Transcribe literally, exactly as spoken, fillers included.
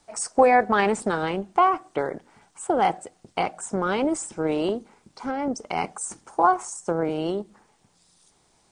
x squared minus nine factored. So that's x minus three times x plus three